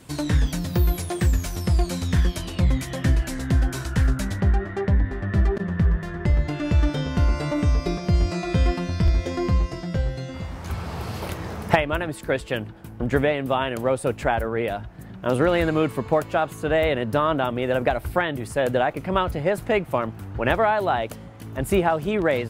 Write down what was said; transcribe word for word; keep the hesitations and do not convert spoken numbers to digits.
Hey, my name is Christian from Gervais and Vine and Rosso Trattoria. I was really in the mood for pork chops today, and it dawned on me that I've got a friend who said that I could come out to his pig farm whenever I like and see how he raised